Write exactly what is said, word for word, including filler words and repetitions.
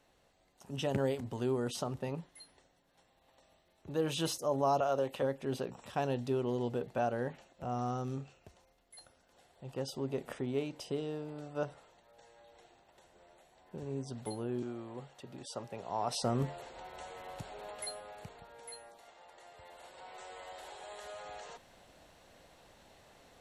generate blue or something. There's just a lot of other characters that kind of do it a little bit better. Um, I guess we'll get creative. Who needs blue to do something awesome?